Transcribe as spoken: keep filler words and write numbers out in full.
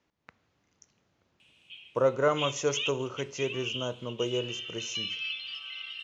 программа все что вы хотели знать но боялись спросить